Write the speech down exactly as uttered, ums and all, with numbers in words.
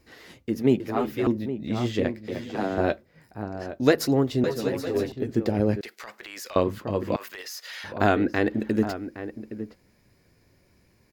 It's me, Garfield Zizek. Uh, Uh, let's launch into let's launch into the, the dialectic properties of, of, of this. Um, and the, um, and the